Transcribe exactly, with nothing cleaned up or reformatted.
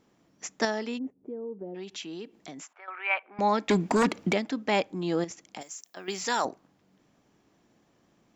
Sterling still very cheap and still react more to good than to bad news as a result.